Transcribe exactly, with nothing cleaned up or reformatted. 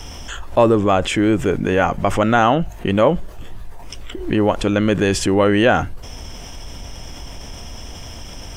all the virtues that they are. But for now, you know, we want to limit this to where we are.